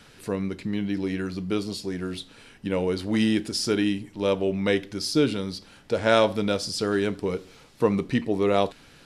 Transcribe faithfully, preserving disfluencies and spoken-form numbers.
from the community leaders, the business leaders, you know, as we at the city level make decisions, to have the necessary input from the people that are out.